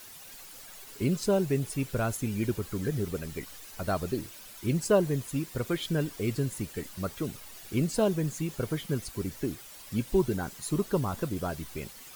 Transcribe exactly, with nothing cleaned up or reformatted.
Insolvency பிராஸில் ஈடுபட்டுள்ள நிறுவனங்கள், அதாவது இன்சால்வென்சி புரொஃபஷனல் ஏஜன்சிகள் மற்றும் இன்சால்வென்சி புரொஃபஷனல்ஸ் குறித்து இப்போது நான் சுருக்கமாக விவாதிப்பேன்.